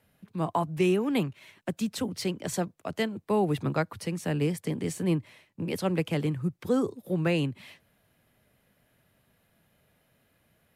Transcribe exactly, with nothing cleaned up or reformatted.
og vævning, og de to ting, altså, og den bog, hvis man godt kunne tænke sig at læse den, det er sådan en, jeg tror, den bliver kaldt en hybridroman.